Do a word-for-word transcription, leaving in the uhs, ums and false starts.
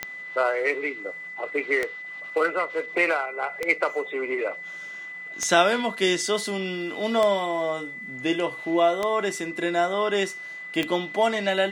O sea, es lindo. Así que por eso acepté la, la, esta posibilidad. Sabemos que sos un, uno de los jugadores, entrenadores que componen a la